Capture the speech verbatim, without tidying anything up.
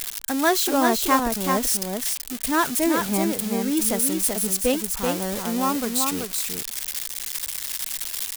Unless you Unless are a capitalist, capitalist, you cannot visit not him in the recesses of his bank parlor in Lombard Street.